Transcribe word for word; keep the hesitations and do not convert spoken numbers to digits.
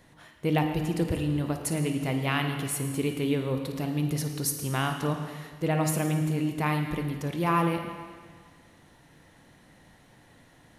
dell'appetito per l'innovazione degli italiani che sentirete io avevo totalmente sottostimato, della nostra mentalità imprenditoriale,